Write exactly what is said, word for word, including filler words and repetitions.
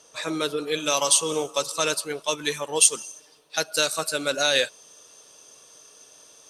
محمد إلا رسول قد خلت من قبله الرسل حتى ختم الآية.